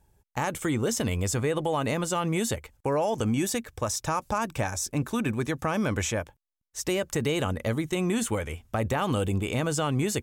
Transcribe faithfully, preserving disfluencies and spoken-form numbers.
Ad-free listening is available on Amazon Music for all the music plus top podcasts included with your Prime membership. Stay up to date on everything newsworthy by downloading the Amazon Music